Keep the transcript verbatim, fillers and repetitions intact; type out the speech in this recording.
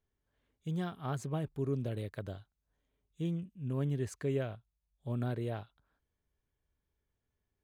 ᱤᱧᱟᱹᱜ ᱟᱸᱥ ᱵᱟᱭ ᱯᱩᱨᱩᱱ ᱫᱟᱲᱮ ᱟᱠᱟᱫᱟ ᱾ ᱤᱧ ᱱᱚᱣᱟᱧ ᱨᱤᱠᱟᱹᱭᱟ ᱚᱱᱟ ᱨᱮᱭᱟᱜ